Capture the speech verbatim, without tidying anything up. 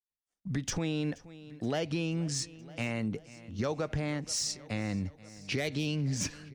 between leggings and yoga pants and jeggings